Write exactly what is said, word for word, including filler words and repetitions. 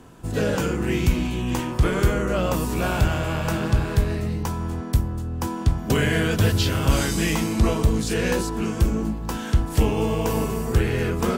the river of light, where the charming roses bloom forever.